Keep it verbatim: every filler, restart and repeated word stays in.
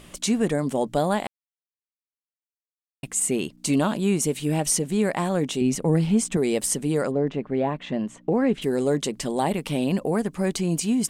Juvederm Volbella X C. Do not use if you have severe allergies or a history of severe allergic reactions, or if you're allergic to lidocaine or the proteins used